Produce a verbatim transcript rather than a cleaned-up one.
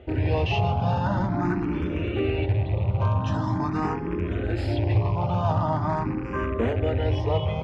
عاشقم منی که خودم حس میکنم با من از زمین